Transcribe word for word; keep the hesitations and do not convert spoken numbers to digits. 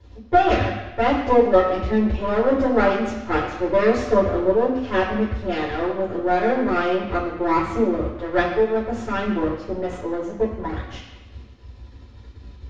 There! Beth Goldbrook, and turned pale with delight and surprise, for there stood a little cabinet piano with a letter lying on the glossy load, directed like a signboard to Miss Elizabeth March.